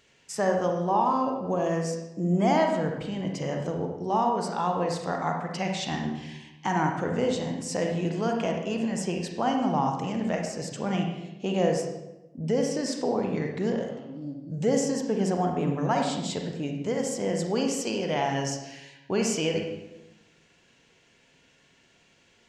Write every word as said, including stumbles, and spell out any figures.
So the law was never punitive. The law was always for our protection and our provision. So you look at, even as he explained the law at the end of Exodus twenty, he goes, this is for your good. This is because I want to be in relationship with you. This is, we see it as, we see it